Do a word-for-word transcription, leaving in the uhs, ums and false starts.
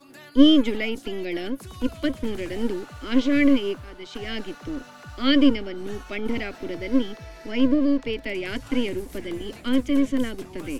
ಈ ಜುಲೈ ತಿಂಗಳ ಇಪ್ಪತ್ತ್ಮೂರರಂದು ಆಷಾಢ ಏಕಾದಶಿಯಾಗಿತ್ತು. ಆ ದಿನವನ್ನು ಪಂಢರಾಪುರದಲ್ಲಿ ವೈಭವೋಪೇತ ಯಾತ್ರೆಯ ರೂಪದಲ್ಲಿ ಆಚರಿಸಲಾಗುತ್ತದೆ.